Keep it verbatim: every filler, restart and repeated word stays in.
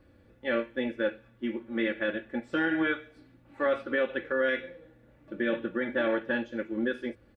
you know, things that he may have had a concern with for us to be able to correct, to be able to bring to our attention if we're missing